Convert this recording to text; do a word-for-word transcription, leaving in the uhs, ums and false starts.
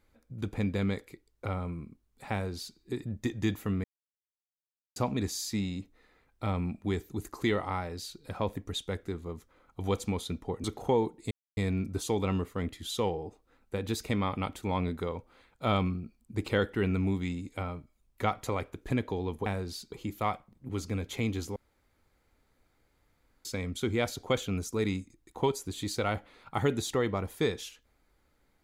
the pandemic um, has d- did for me. It's helped me to see um, with with clear eyes a healthy perspective of of what's most important. There's a quote in, in The Soul that I'm referring to, Soul, that just came out not too long ago. Um, the character in the movie uh, got to like the pinnacle of what as he thought was going to change his life. Same. So he asked a question. This lady quotes this. She said, I, I heard the story about a fish.